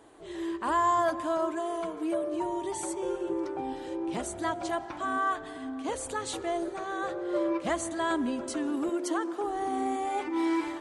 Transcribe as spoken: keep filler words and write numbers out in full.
I'll correr on you to see. Qu'est-ce la chapa, qu'est-ce la chpela, qu'est-ce la mi tout à quoi.